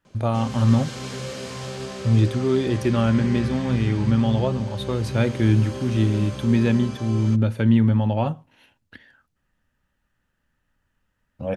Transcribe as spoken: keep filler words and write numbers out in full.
Pas un an. Donc j'ai toujours été dans la même maison et au même endroit. Donc en soi, c'est vrai que du coup, j'ai tous mes amis, toute ma famille au même endroit.